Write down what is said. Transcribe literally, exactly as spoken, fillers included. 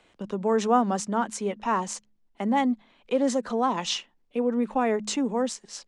but the bourgeois must not see it pass, and then it is a calash. It would require two horses.